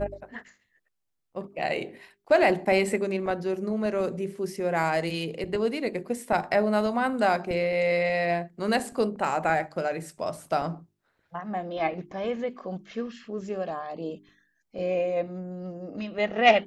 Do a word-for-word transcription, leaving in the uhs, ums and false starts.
Ok, qual è il paese con il maggior numero di fusi orari? E devo dire che questa è una domanda che non è scontata, ecco la risposta. Mamma mia, il paese con più fusi orari. Ehm, mi verrebbe